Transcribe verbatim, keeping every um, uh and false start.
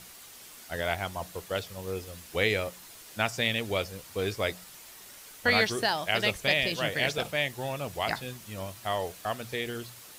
I gotta have my professionalism way up. Not saying it wasn't, but it's like for yourself, grew, as an a fan, right? For as yourself. a fan growing up, watching, yeah. you know, how commentators